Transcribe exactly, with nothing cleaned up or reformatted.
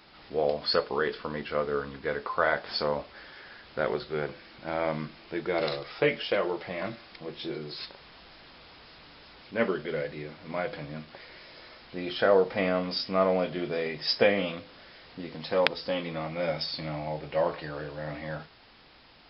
wall separates from each other and you get a crack, so that was good. Um, they've got a fake shower pan, which is never a good idea in my opinion. The shower pans, not only do they stain, you can tell the staining on this, you know, all the dark area around here.